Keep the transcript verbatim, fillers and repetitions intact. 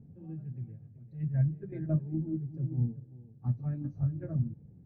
കിട്ടില്ല. പക്ഷേ രണ്ടുപേരുടെ റൂഹ് പിടിച്ചപ്പോ അത്ര സങ്കടം